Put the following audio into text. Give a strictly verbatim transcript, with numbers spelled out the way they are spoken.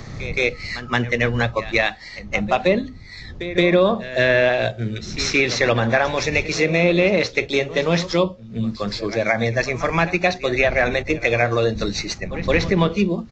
que mantener una copia en papel, pero eh, si se lo mandáramos en X M L, este cliente nuestro, con sus herramientas informáticas, podría realmente integrarlo dentro del sistema. Por este motivo,